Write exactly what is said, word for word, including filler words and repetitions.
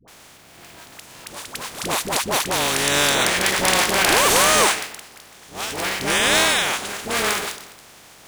Oh yeah! Yeah!